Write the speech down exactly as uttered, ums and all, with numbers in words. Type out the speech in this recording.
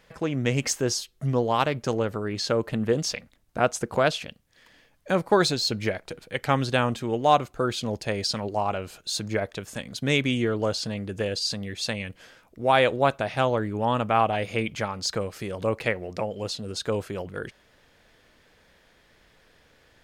makes this melodic delivery so convincing? That's the question. Of course, it's subjective. It comes down to a lot of personal taste and a lot of subjective things. Maybe you're listening to this and you're saying, Wyatt, what the hell are you on about? I hate John Scofield. Okay, well, don't listen to the Scofield version.